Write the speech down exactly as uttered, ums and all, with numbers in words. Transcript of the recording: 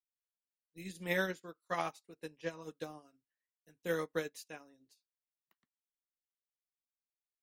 These mares were crossed with Angelo Don and thoroughbred stallions.